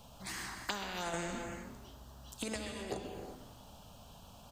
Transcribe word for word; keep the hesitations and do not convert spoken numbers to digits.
Um, you know,